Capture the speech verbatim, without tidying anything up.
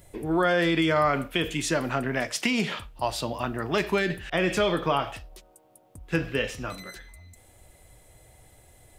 Radeon fifty-seven hundred X T, also under liquid, and it's overclocked to this number.